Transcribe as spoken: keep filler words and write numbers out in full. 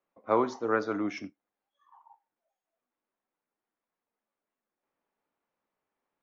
Oppose the resolution.